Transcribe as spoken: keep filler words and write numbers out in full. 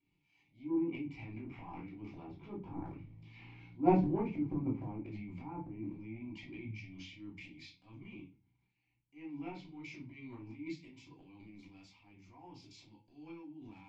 yielding a tender product with less cook time. Less moisture from the product is evaporated, leading to a juicier piece of meat. And less moisture being released into the oil means less hydrolysis, so the oil will last